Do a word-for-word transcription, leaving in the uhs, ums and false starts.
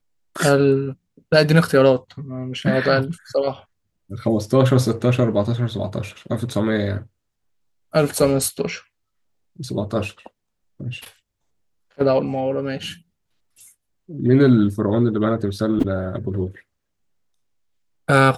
ال... لا اديني اختيارات، أنا مش هقعد ألف بصراحة. خمستاشر، ستاشر، اربعتاشر، سبعتاشر، ألف وتسعمية يعني. ألف وتسعمية وستاشر. سبعتاشر. ماشي. كده أول مرة ماشي. مين الفرعون اللي بنى تمثال آه، أبو الهول؟ آه